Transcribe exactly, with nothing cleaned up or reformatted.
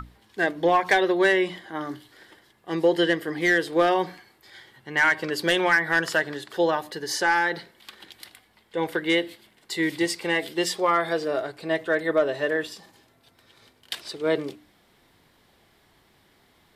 that block out of the way, um, unbolted him from here as well, and now I can, this main wiring harness I can just pull off to the side. Don't forget to disconnect. This wire has a, a connect right here by the headers, so go ahead and